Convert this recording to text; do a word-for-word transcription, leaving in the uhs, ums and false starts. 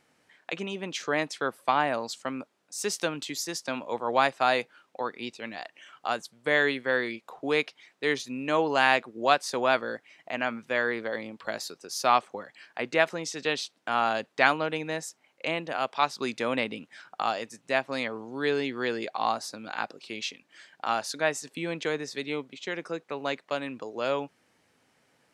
I can even transfer files from system to system over Wi-Fi or Ethernet. Uh, it's very, very quick. There's no lag whatsoever, and I'm very, very impressed with the software. I definitely suggest uh, downloading this and uh, possibly donating. Uh, it's definitely a really, really awesome application. Uh, so guys, if you enjoyed this video, be sure to click the like button below.